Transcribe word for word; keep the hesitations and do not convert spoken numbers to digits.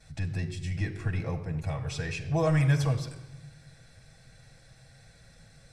Did they? Did you get pretty open conversation? Well, I mean, that's what I'm saying.